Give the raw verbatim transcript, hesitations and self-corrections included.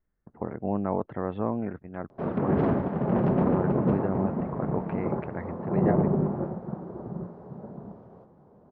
por alguna u otra razón y al final pues muere por algo muy dramático, algo que, que la gente le llame.